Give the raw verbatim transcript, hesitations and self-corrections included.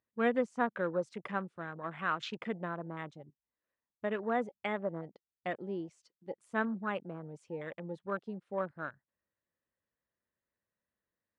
Where the succor was to come from or how, she could not imagine. But it was evident, at least, that some white man was here and was working for her.